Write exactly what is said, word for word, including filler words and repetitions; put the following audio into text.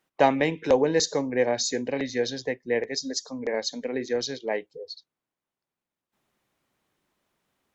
També inclouen les congregacions religioses de clergues i les congregacions religioses laiques.